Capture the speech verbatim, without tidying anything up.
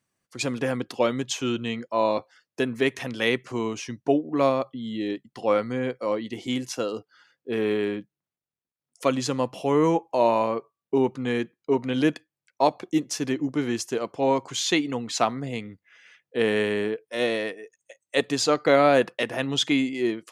for eksempel det her med drømmetydning, og den vægt han lagde på symboler i, i drømme, og i det hele taget, øh, for ligesom at prøve at åbne, åbne lidt op ind til det ubevidste, og prøve at kunne se nogle sammenhænge, øh, at det så gør, at, at han måske øh,